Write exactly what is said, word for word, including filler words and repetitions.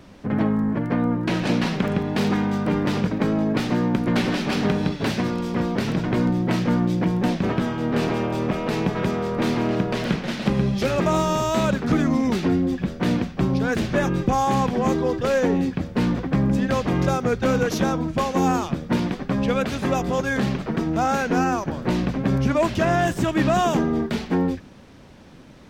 Sinon toute la meute de chiens vous fendra. Je vais tous voir pendu à un arbre. Je vais au quai survivant.